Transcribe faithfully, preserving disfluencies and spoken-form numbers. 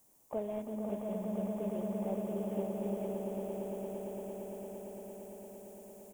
Colar independiente de inteligencia.